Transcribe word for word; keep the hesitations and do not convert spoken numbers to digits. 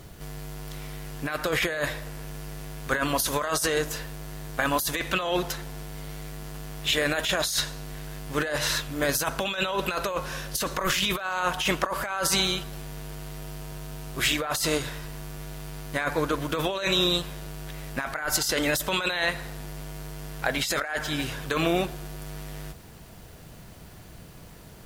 na to, že budeme moct vorazit, budeme moct vypnout, že na čas budeme zapomenout na to, co prožívá, čím prochází, užívá si nějakou dobu dovolený, na práci se ani nevzpomene a když se vrátí domů,